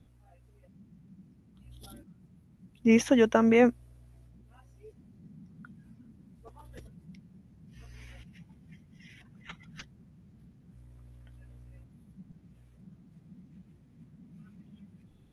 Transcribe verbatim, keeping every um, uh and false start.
Listo, yo también.